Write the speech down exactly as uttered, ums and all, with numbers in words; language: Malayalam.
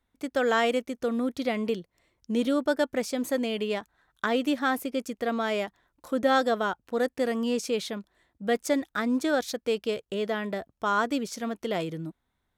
ആയിരത്തിതൊള്ളായിരത്തിതൊണ്ണൂറ്റിരണ്ടിൽ നിരൂപകപ്രശംസ നേടിയ ഐതിഹാസിക ചിത്രമായ ഖുദാ ഗവാ പുറത്തിറങ്ങിയശേഷം ബച്ചൻ അഞ്ച് വർഷത്തേക്ക് ഏതാണ്ട് പാതിവിശ്രമത്തിലായിരുന്നു.